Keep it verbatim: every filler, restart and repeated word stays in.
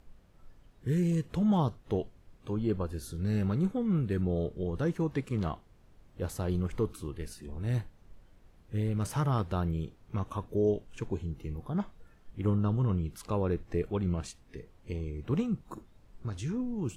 えー、トマトといえばですね、まあ、日本でも代表的な野菜の一つですよね。えー、まあ、サラダに、まあ、加工食品っていうのかな。いろんなものに使われておりまして、えー、ドリンク、まあ、ジュー